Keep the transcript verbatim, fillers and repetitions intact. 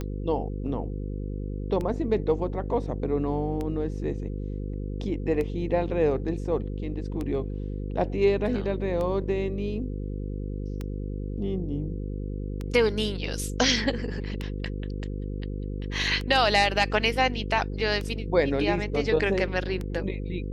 No, no. Tomás inventó fue otra cosa, pero no, no es ese. Qui- de gira alrededor del Sol. ¿Quién descubrió? La Tierra gira No, alrededor de ni, ni, ni. de niños. No, la verdad, con esa Anita, yo Bueno, listo. definitivamente yo creo que Entonces, me rindo. li- li-